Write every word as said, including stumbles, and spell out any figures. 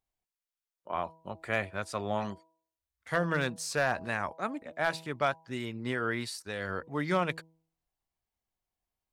Wow. Okay, that's a long permanent sat. Now, let me ask you about the Near East there. Were you on a